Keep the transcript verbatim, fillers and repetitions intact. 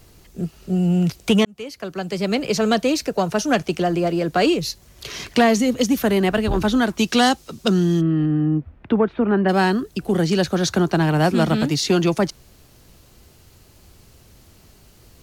tinc entès que el plantejament és el mateix que quan fas un article al diari El País. Clar, és, és diferent, eh? Perquè quan fas un article um, tu pots tornar endavant i corregir les coses que no t'han agradat, mm-hmm. les repeticions. Jo ho faig